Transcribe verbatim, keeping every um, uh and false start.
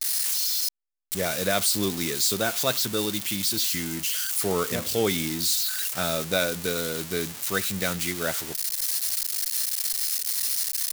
Yeah, it absolutely is. So that flexibility piece is huge for yep. employees. Uh, the the the breaking down geographical